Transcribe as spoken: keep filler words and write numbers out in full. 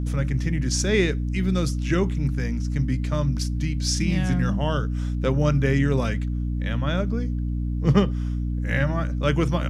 and I continue to say it, even those joking things can become deep seeds yeah. in your heart that one day you're like, am I ugly? Am I? Like with my